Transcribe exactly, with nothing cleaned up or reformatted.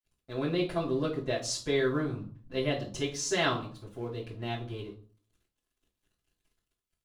And when they come to look at that spare room, they had to take soundings before they could navigate it.